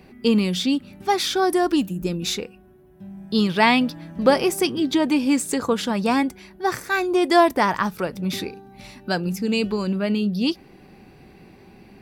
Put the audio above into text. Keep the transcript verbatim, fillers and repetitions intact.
انرژی و شادابی دیده میشه. این رنگ باعث ایجاد حس خوشایند و خنده‌دار در افراد میشه و میتونه به عنوان یک